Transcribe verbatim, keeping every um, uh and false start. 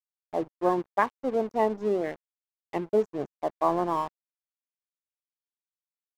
had grown faster than Tangier, and business had fallen off.